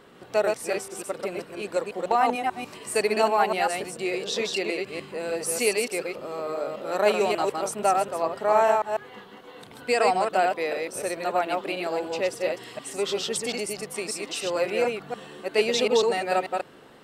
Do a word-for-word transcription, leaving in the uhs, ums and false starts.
вторых сельских-спортивных игр Кубани, соревнования среди жителей э, сельских э, районов Краснодарского края. В первом этапе соревнований приняло участие свыше шестидесяти тысяч человек. Это ежегодное мероприятие.